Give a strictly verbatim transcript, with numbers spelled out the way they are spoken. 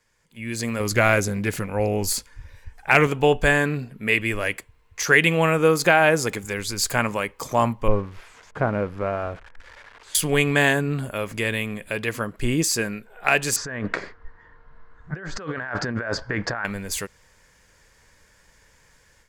using those guys in different roles out of the bullpen, maybe like trading one of those guys. Like if there's this kind of like clump of kind of uh, swingmen of getting a different piece. And I just think they're still going to have to invest big time in this.